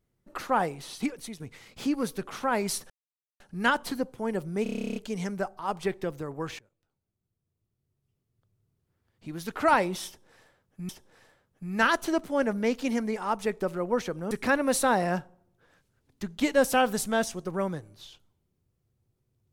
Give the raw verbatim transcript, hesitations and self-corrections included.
Christ, he, excuse me, he was the Christ, not to the point of making him the object of their worship. He was the Christ, not to the point of making him the object of their worship. No, the kind of Messiah to get us out of this mess with the Romans.